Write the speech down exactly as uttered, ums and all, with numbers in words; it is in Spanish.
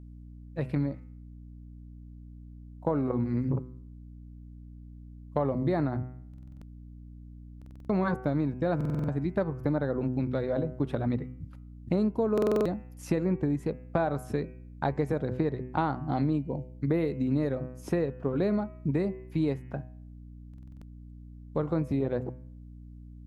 Es que me... Colom... Colombiana. Como esta, mire, te la facilita porque usted me regaló un punto ahí, ¿vale? Escúchala, mire. En Colombia, si alguien te dice parce, ¿a qué se refiere? A, amigo. B, dinero. C, problema. D, fiesta. ¿Cuál consideras?